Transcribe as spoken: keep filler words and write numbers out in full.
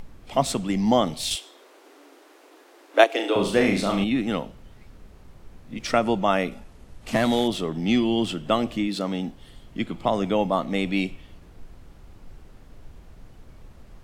possibly months. Back in those days, I mean, you you know, you travel by camels or mules or donkeys. I mean, you could probably go about maybe